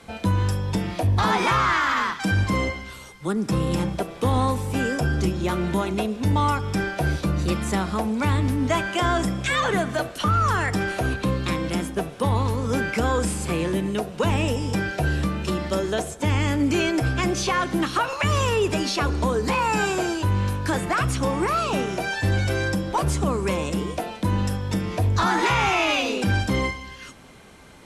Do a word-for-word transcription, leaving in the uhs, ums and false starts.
Hola! One day at the ball field, a young boy named Mark hits a home run that goes out of the park. And as the ball goes sailing away, people are standing and shouting, hooray! They shout, ole! 'Cause that's hooray! What's hooray?